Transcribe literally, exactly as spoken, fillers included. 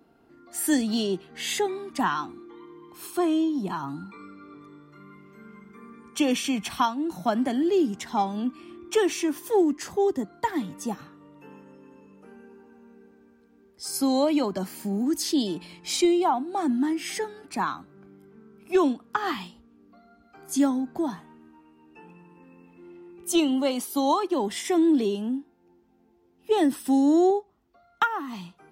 肆意生长飞扬。这是偿还的历程，这是付出的代价。所有的福气需要慢慢生长，用爱浇灌。敬畏所有生灵，愿福爱